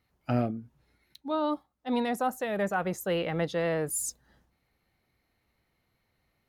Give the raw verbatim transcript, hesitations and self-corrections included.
Um, well, I mean, there's also, there's obviously images